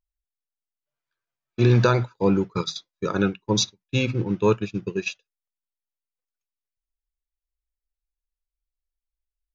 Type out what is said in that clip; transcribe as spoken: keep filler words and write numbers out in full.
Vielen Dank, Frau Lucas, für einen konstruktiven und deutlichen Bericht.